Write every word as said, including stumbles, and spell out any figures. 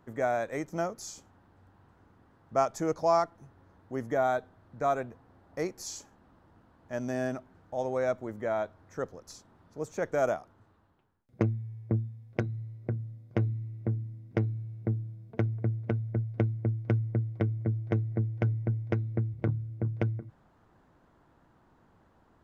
We've got eighth notes. About two o'clock, we've got dotted eighths, and then all the way up we've got triplets. So let's check that out.